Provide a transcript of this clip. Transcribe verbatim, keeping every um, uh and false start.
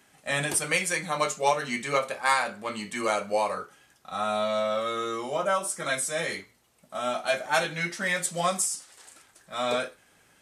And it's amazing how much water you do have to add when you do add water. Uh, what else can I say? Uh, I've added nutrients once. Uh,